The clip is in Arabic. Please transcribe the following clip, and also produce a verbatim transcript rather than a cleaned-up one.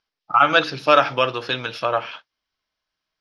عمل في الفرح برضه فيلم الفرح.